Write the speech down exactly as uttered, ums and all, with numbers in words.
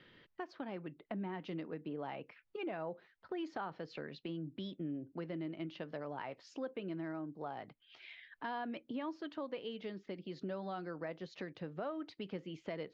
That's what I would imagine it would be like. You know, police officers being beaten within an inch of their life, slipping in their own blood. Um, he also told the agents that he's no longer registered to vote because he said it